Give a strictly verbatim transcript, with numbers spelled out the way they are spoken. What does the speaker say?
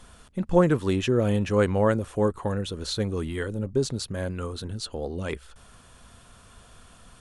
In point of leisure, I enjoy more in the four corners of a single year than a businessman knows in his whole life.